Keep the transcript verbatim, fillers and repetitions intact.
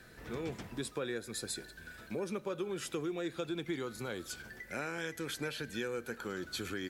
Ну, бесполезно, сосед. Можно подумать, что вы мои ходы наперед знаете. А, это уж наше дело такое, чужие